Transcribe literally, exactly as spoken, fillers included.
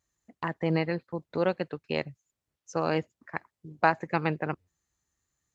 a tener el futuro que tú quieres. Eso es ca- básicamente lo